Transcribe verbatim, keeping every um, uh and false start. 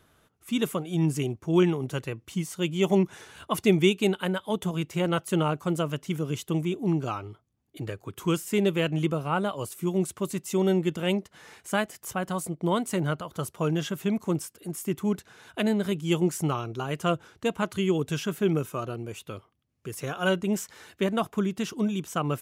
Viele von ihnen sehen Polen unter der PiS-Regierung auf dem Weg in eine autoritär-national-konservative Richtung wie Ungarn. In der Kulturszene werden Liberale aus Führungspositionen gedrängt. Seit zweitausendneunzehn hat auch das polnische Filmkunstinstitut einen regierungsnahen Leiter, der patriotische Filme fördern möchte. Bisher allerdings werden auch politisch unliebsame